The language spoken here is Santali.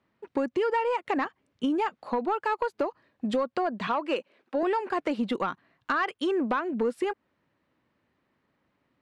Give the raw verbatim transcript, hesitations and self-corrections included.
ᱯᱟᱹᱛᱭᱟᱹᱣ ᱫᱟᱲᱮᱭᱟᱜ ᱠᱟᱱᱟ ᱤᱧᱟᱹᱜ ᱠᱷᱚᱵᱚᱨ ᱠᱟᱜᱚᱡ ᱫᱚ ᱡᱚᱛᱚ ᱫᱷᱟᱣ ᱜᱮ ᱯᱚᱞᱚᱢ ᱠᱟᱛᱮ ᱦᱤᱡᱩᱜᱼᱟ ᱟᱨ ᱤᱧ ᱵᱟᱝ ᱵᱟᱹᱥᱭᱟᱹᱢ